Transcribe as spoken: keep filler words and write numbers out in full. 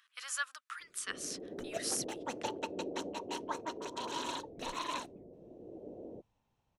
It is of the princess you speak.